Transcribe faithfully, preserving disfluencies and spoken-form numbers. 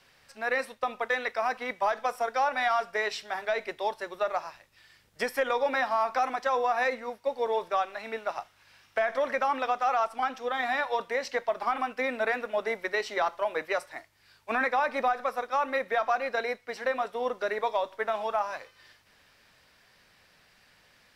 नरेश उत्तम पटेल ने कहा कि भाजपा सरकार में आज देश महंगाई के दौर से गुजर रहा है, जिससे लोगों में हाहाकार मचा हुआ है। युवकों को रोजगार नहीं मिल रहा, पेट्रोल के दाम लगातार आसमान छू रहे हैं और देश के प्रधानमंत्री नरेंद्र मोदी विदेशी यात्राओं में व्यस्त हैं। उन्होंने कहा कि भाजपा सरकार में व्यापारी, दलित, पिछड़े, मजदूर, गरीबों का उत्पीड़न हो रहा है।